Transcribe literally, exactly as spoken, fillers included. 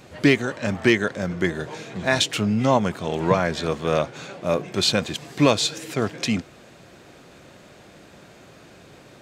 bigger and bigger and bigger. Astronomical rise of uh, uh, percentage, plus thirteen